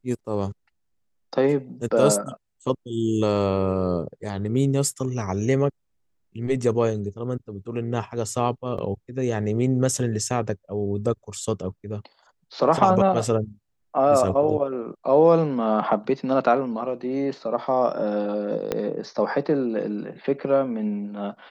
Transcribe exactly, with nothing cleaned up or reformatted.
اكيد طبعا. طيب انت اصلا آه، تفضل آه، يعني مين يا اسطى اللي علمك الميديا باينج، طالما انت بتقول انها حاجه صعبه او كده؟ يعني مين مثلا اللي ساعدك او اداك كورسات او كده؟ صراحة صاحبك أنا مثلا كويس او آه، كده؟ أول أول ما حبيت إن أنا أتعلم المهارة دي، صراحة آه، استوحيت ال- ال- الفكرة من